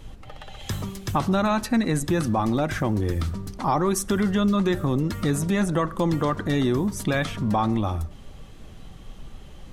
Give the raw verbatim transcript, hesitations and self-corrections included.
আপনারা আছেন এসবিএস বাংলার সঙ্গে। আরও স্টোরির জন্য দেখুন S B S dot com dot A you slash Bangla.